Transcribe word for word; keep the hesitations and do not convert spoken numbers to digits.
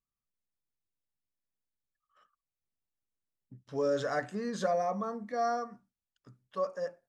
Pues aquí Salamanca, to- eh,